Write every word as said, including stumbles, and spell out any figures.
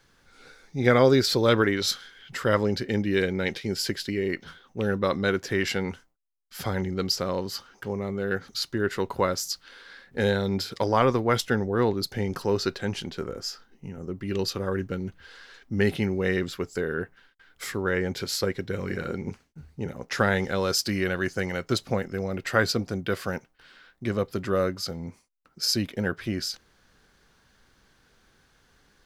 You got all these celebrities traveling to India in nineteen sixty-eight, learning about meditation, finding themselves, going on their spiritual quests. And a lot of the Western world is paying close attention to this. You know, the Beatles had already been making waves with their foray into psychedelia and, you know, trying L S D and everything. And at this point, they wanted to try something different, give up the drugs and seek inner peace.